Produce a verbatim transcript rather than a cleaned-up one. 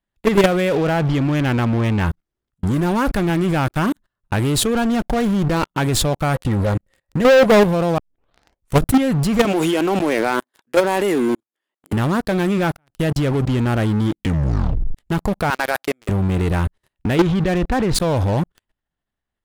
rĩrĩa we ũrathiĩ mwena na mwena. Nyina wa kang'ang'i gaka agĩcũrania kwa ihinda agĩcoka akiuga, nĩ uga ũhoro wa botie njige mũhiano mwega ndora rĩu. Nyina wa kang'ang'i gaka akĩanjia gũthiĩ na raini ĩmwe nako kana gakĩmĩrũmĩrĩra, na ihinda rĩtarĩ coho